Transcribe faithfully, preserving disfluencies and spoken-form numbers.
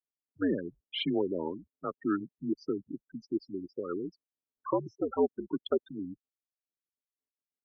And, she went on, after the assent of consistent silence, promise to help in protecting me